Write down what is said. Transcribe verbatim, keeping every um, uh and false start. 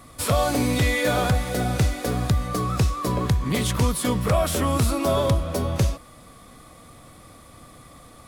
Сонія, нічку цю прошу знов.